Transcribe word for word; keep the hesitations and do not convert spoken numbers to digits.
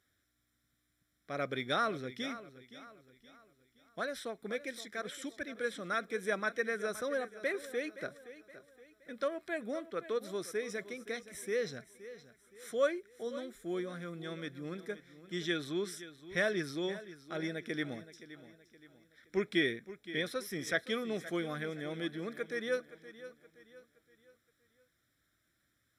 para abrigá-los aqui? Olha só como é que eles ficaram super impressionados, quer dizer, a materialização era perfeita. Então eu pergunto a todos vocês e a quem quer que seja, foi ou não foi uma reunião mediúnica que Jesus realizou ali naquele monte? Por quê? Penso assim, se aquilo não foi uma reunião mediúnica, teria